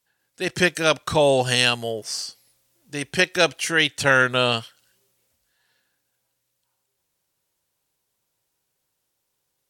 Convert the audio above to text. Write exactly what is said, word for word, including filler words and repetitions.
They pick up Cole Hamels. They pick up Trey Turner.